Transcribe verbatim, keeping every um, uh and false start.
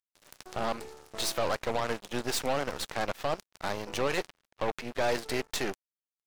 Um, just felt like I wanted to do this one, and it was kind of fun. I enjoyed it. Hope you guys did too.